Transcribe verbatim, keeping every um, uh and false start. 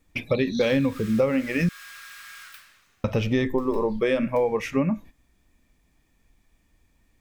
فريق بعينه في الدوري الانجليزي، تشجيعي كله اوروبيا هو برشلونة.